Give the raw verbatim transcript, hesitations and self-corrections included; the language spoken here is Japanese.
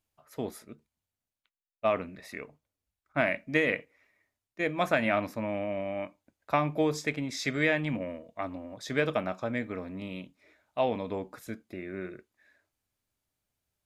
ソースがあるんですよ。はい。で、で、まさにあの、その、観光地的に渋谷にも、あの、渋谷とか中目黒に、青の洞窟っていう、